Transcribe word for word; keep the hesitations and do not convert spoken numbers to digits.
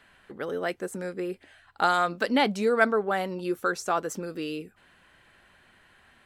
I really like this movie. Um, but Ned, do you remember when you first saw this movie?